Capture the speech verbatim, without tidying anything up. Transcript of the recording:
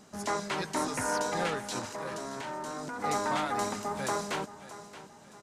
It's a spiritual thing, a body thing.